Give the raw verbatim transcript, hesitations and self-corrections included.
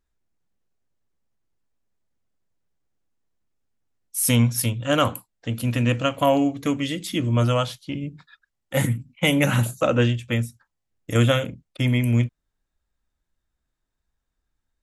Sim, sim. É, não. Tem que entender para qual o teu objetivo, mas eu acho que é, é engraçado a gente pensa. Eu já queimei muito.